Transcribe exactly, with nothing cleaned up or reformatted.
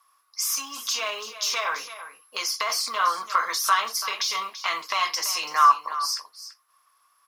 C J Cherryh is best known for her science fiction and fantasy novels.